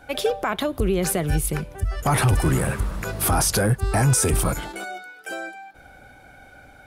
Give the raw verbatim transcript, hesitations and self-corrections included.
দেখি পাঠাও কুরিয়ার সার্ভিসে। পাঠাও courier, ফাস্টার and safer.